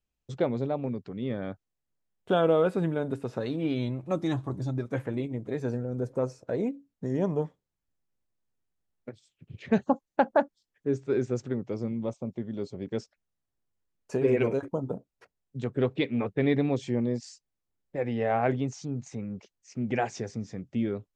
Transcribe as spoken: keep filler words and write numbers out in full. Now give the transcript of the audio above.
Nos quedamos en la monotonía. Claro, a veces simplemente estás ahí, y no tienes por qué sentirte feliz ni triste, simplemente estás ahí viviendo. Est- estas preguntas son bastante filosóficas, Sí, sí, pero te das cuenta. yo creo que no tener emociones te haría a alguien sin, sin, sin gracia, sin sentido.